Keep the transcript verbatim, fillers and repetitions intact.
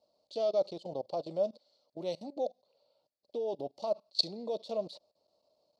숫자가 계속 높아지면 우리의 행복도 높아지는 것처럼